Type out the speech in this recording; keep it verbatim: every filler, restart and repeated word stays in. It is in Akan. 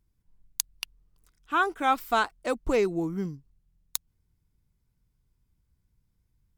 Hankrafa apuei wɔ wim.